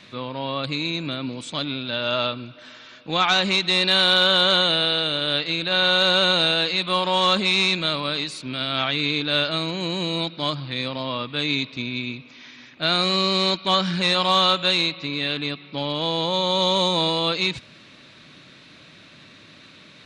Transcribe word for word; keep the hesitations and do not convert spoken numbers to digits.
إبراهيم مصلى وعهدنا إلى إبراهيم وإسماعيل أن طهرا بيتي أن طهرا بيتي للطائف